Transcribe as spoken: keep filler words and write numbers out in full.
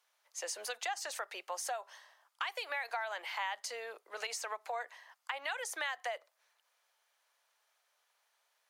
systems of justice for people. So I think Merrick Garland had to release the report. I noticed, Matt, that